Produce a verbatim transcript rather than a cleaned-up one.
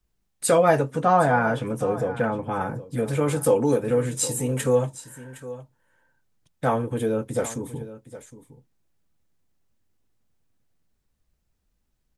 郊外的步道呀，什么走一走，这样的话，有的时候是走路，有的时候是骑自行车，这样就会觉得比较舒服。